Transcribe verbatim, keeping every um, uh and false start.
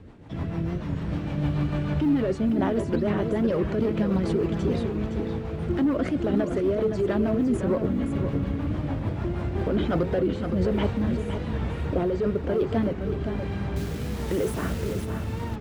كنا راجعين من عرس بضيعة تانية والطريق كان معشوق كتير. أنا وأخي طلعنا بسيارة جيراننا وهن سبقونا، ونحن بالطريق شفنا جمعة ناس، وعلى جنب الطريق كانت الإسعاف.